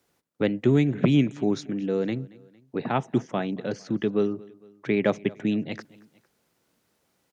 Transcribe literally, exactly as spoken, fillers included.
When doing reinforcement learning, we have to find a suitable trade-off between expectations